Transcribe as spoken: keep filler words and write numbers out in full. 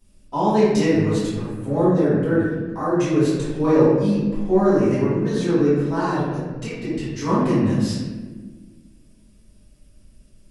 All they did was to perform their dirty, arduous toil, eat poorly. They were miserably clad, addicted to drunkenness.